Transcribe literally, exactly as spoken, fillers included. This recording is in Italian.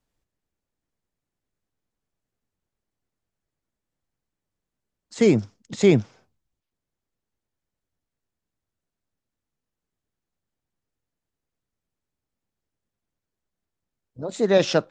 Sì, sì, non si riesce a